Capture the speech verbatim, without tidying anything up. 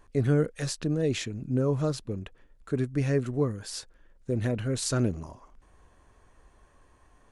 In her estimation, no husband could have behaved worse than had her son-in-law.